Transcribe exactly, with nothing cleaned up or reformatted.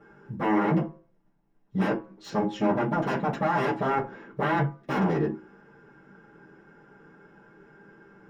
Bird. Yet, since you would be talking to me if you were animated.